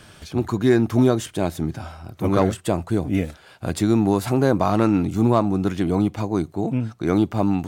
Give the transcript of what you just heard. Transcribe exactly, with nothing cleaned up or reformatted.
좀 그게 동의하고 싶지 않습니다. 동의하고 아, 싶지 않고요. 예. 지금 뭐 상당히 많은 유능한 분들을 지금 영입하고 있고 음. 그 영입한